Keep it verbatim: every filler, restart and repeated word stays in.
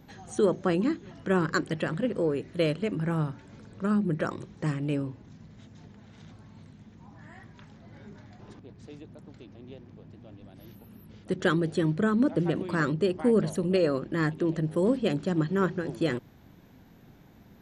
sủa bấy nhá bò ẩm từ trọng rất ổi để lem rò rò một trọng tà nêu. Từ trọng một chàng pro mất từ miệng khoảng tệ khu xuống đều là tung thành phố hiện cha mặt nọ nội chàng